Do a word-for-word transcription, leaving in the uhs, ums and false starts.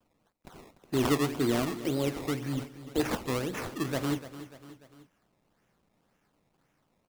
Les Européens ont introduit espèces et variétés.